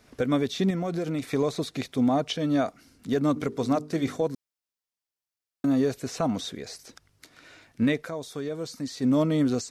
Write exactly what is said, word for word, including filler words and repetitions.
Prema većini modernih filosofskih tumačenja, jedna od prepoznatljivih odlika jeste samosvijest. Ne kao svojevrsni sinonim za